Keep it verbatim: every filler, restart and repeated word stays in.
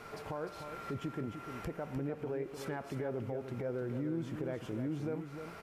parts that you can pick up, manipulate, snap together, bolt together, use. You could actually use them.